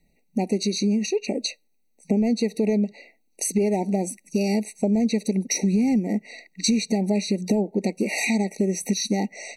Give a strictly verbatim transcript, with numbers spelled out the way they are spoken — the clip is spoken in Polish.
na te dzieci nie krzyczeć. W momencie, w którym wzbiera w nas gniew, w momencie, w którym czujemy gdzieś tam właśnie w dołku takie charakterystyczne